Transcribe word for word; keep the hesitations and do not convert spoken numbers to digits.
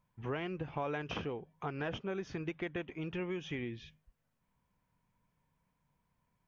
Brand Holland Show, a nationally syndicated interview series.